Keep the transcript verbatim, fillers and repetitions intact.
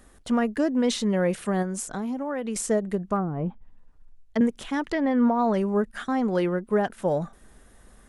To my good missionary friends I had already said goodbye, and the captain and Molly were kindly regretful.